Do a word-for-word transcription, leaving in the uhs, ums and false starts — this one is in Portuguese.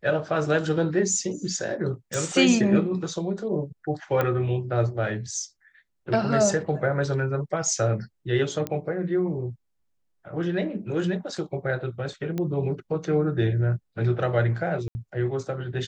Ela faz live jogando The Sims, sério? Eu não conhecia. Eu, não- Sim. eu sou muito por fora do mundo das lives. Eu comecei a Aham. acompanhar mais ou menos ano passado. E aí eu só acompanho ali o. Hoje nem, hoje nem consigo acompanhar tudo mais, porque ele mudou muito o conteúdo dele, né? Mas eu trabalho em casa, aí eu gostava de deixar